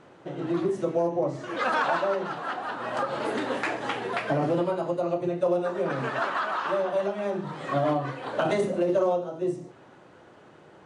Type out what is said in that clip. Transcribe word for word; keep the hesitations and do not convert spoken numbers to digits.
It defeats the purpose. Okay. Alam ko naman, ako talaga pinagtawanan nyo. Eh. Yeah, okay lang yan. Uh, at least, later on, at least,